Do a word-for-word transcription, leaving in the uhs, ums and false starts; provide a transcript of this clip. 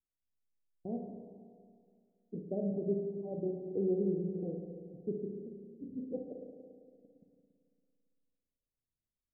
Eh? Il tempo che cade e io vinco.